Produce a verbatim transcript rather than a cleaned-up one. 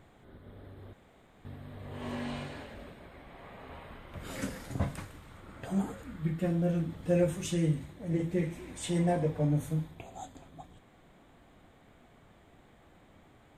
Dükkanların telefon şey, elektrik şey nerede panosu?